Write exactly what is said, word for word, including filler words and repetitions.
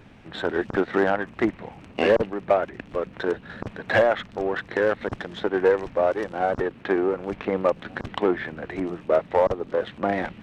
considered two, three hundred people, everybody. But uh, the task force carefully considered everybody, and I did too, and we came up to the conclusion that he was by far the best man.